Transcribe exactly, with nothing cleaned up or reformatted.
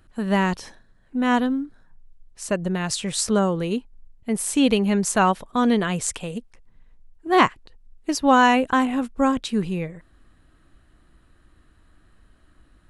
"That, madam," said the master slowly, and seating himself on an ice cake, "that is why I have brought you here."